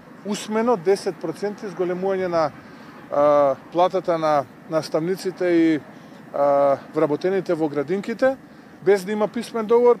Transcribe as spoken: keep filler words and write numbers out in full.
Усмено десет проценти зголемување на а, платата на наставниците и а, вработените во градинките, без да има писмен договор.